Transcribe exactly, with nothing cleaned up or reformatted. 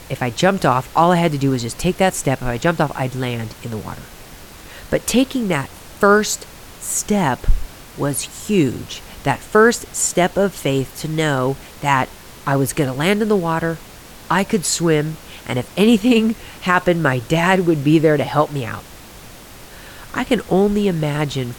If I jumped off, all I had to do was just take that step. If I jumped off, I'd land in the water. But taking that first step was huge. That first step of faith to know that I was going to land in the water, I could swim, and if anything happened, my dad would be there to help me out. I can only imagine